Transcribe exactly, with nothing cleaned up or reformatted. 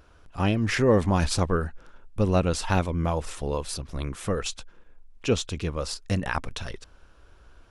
I am sure of my supper, but let us have a mouthful of something first, just to give us an appetite."